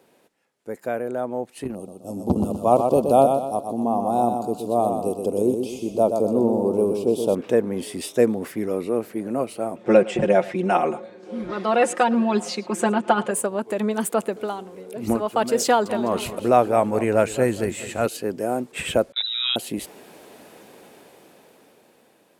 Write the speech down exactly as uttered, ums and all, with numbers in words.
pe care le-am obținut. În bună parte, dar acum mai am câțiva ani de trăit și dacă nu reușesc să-mi termin sistemul filozofic, nu o să am plăcerea finală. Vă doresc ani mulți și cu sănătate să vă terminați toate planurile și să vă faceți și altele. Blaga a murit la șaizeci și șase de ani și și-a asistat.